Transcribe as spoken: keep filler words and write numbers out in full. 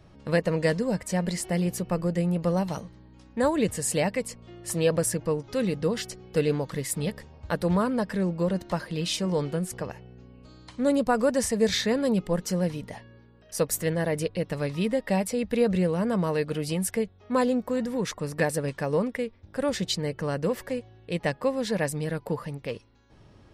В этом году Октябрь столицу погодой не баловал. На улице слякоть, с неба сыпал то ли дождь, то ли мокрый снег, а туман накрыл город похлеще лондонского. Но непогода совершенно не портила вида. Собственно, ради этого вида Катя и приобрела на Малой Грузинской маленькую двушку с газовой колонкой, крошечной кладовкой и такого же размера кухонькой.